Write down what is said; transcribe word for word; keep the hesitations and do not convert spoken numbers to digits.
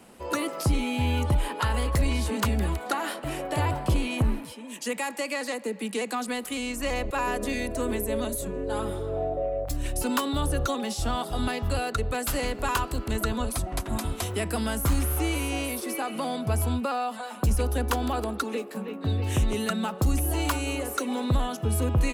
Petite, avec lui je suis d'humeur ta, taquine. J'ai capté que j'étais piqué quand je maîtrisais pas du tout mes émotions, non. Ce moment c'est trop méchant, oh my god, dépassé par toutes mes émotions. Y'a comme un souci, je suis sa bombe, pas son bord. Il sauterait pour moi dans tous les cas. Il aime ma poussée, à ce moment je peux sauter.